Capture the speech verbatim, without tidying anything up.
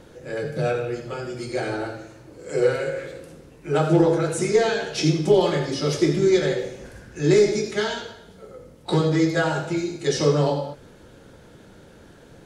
eh, per i bandi di gara. Eh, la burocrazia ci impone di sostituire l'etica con dei dati che sono